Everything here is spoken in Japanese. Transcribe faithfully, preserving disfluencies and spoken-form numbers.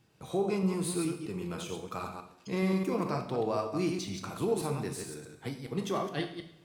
方言ニュースいってみましょうか。えー、今日の担当は植地和夫さんです。はい、こんにちは。はい、